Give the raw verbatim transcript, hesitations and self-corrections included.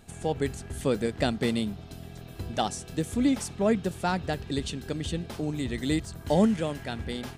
forbids further campaigning. Thus, they fully exploit the fact that Election Commission only regulates on-ground campaign